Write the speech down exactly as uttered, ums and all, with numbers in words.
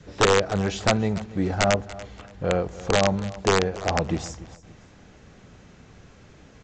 the understanding we have uh, from the Ahadith.